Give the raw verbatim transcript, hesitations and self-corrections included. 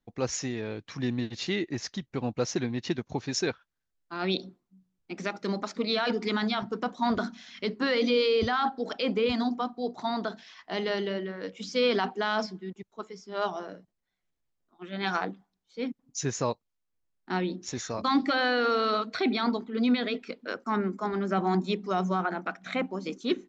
remplacer euh, tous les métiers, est-ce qu'il peut remplacer le métier de professeur? Ah oui, exactement, parce que l'I A, de toutes les manières, elle peut pas prendre, elle peut, elle est là pour aider, non pas pour prendre, euh, le, le- le- tu sais, la place de- du professeur euh, en général, tu sais. C'est ça, Ah oui. c'est ça. Donc, euh, très bien. Donc, le numérique, euh, comme, comme nous avons dit, peut avoir un impact très positif.